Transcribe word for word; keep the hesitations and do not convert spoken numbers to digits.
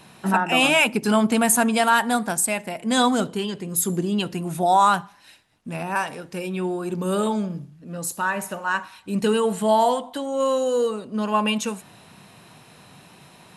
Nada lá. É, que tu não tem mais família lá. Não, tá certo. É. Não, eu tenho, eu tenho sobrinha, eu tenho vó, né? Eu tenho irmão, meus pais estão lá. Então eu volto, normalmente eu